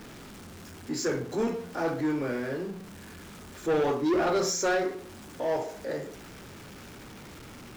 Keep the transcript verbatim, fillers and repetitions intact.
It's a good argument for the other side of an